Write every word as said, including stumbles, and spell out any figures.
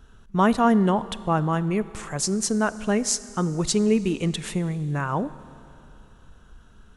Might I not, by my mere presence in that place, unwittingly be interfering now?